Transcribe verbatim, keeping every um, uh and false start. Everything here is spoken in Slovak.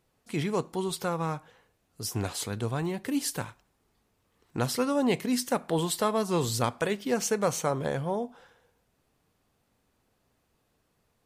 Život pozostáva z nasledovania Krista. Nasledovanie Krista pozostáva zo zapretia seba samého